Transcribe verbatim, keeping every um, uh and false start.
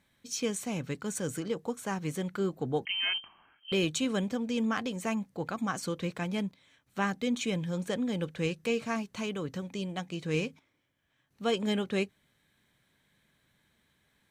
chia sẻ với cơ sở dữ liệu quốc gia về dân cư của Bộ để truy vấn thông tin mã định danh của các mã số thuế cá nhân và tuyên truyền hướng dẫn người nộp thuế kê khai thay đổi thông tin đăng ký thuế. Vậy người nộp thuế